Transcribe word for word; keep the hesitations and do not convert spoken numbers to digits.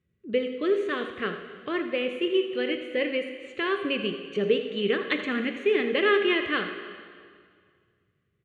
बिल्कुल साफ था और वैसी ही त्वरित सर्विस स्टाफ ने दी जब एक कीड़ा अचानक से अंदर आ गया था।